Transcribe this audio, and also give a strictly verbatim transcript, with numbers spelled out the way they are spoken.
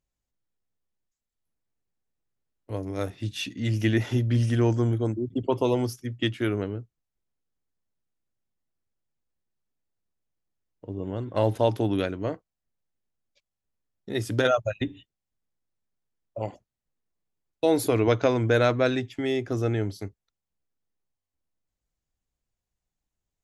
Vallahi hiç ilgili bilgili olduğum bir konu değil. Hipotalamus deyip geçiyorum hemen. O zaman altı altı oldu galiba. Neyse, beraberlik. Tamam. Son soru bakalım, beraberlik mi, kazanıyor musun?